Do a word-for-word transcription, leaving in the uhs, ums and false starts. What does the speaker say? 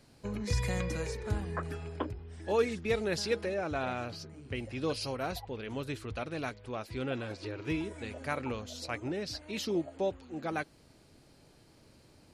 Hoy, viernes siete, a las veintidós horas, podremos disfrutar de la actuación en Asgerdi de Carlos Sagnés y su Pop Galactic.